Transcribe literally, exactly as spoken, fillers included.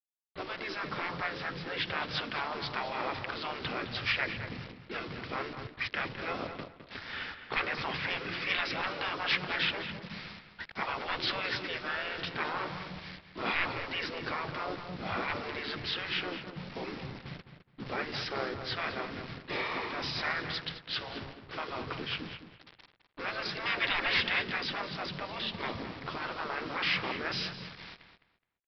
Aber dieser Körper ist jetzt nicht dazu da, uns dauerhaft Gesundheit zu schenken. Irgendwann stirbt er ab. Kann jetzt noch viel, vieles andere sprechen. Aber wozu ist die Welt da? Wir haben diesen Körper, wir haben diese Psyche, um Weisheit zu erlangen, um das Selbst zu verwirklichen. Und es ist immer wieder wichtig, dass wir uns das bewusst machen, gerade wenn ein Ashram ist.